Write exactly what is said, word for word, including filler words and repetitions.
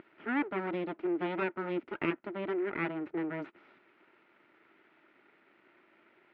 Her ability to convey that belief, to activate in her audience members,